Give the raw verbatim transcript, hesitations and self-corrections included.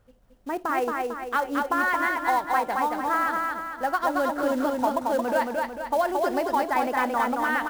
ไม่ไปเอาอีป้านั่นออกไปจากห้องข้างแล้วก็เอาเงินคืนของเมื่อคืนมาด้วยเพราะว่ารู้สึกไม่พอใจในการนอนมาก